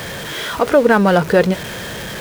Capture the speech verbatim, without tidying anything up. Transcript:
A programmal a környezetvédelmi